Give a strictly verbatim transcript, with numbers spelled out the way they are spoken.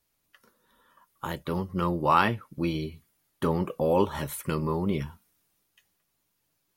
I don't know why we don't all have pneumonia.